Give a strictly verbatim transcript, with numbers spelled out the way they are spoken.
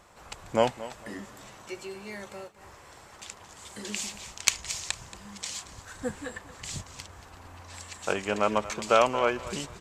No? No. Did you hear about... Are you gonna knock it down, right?